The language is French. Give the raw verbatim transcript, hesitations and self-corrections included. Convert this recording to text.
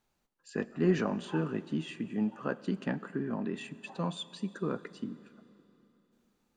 Cette légende serait issue d'une pratique incluant des substances psychoactives.